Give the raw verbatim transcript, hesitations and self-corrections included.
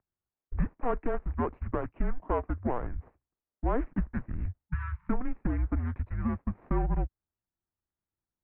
This podcast is brought to you by Kim Crawford Wines. Life is busy. So many things that you need to do this with so little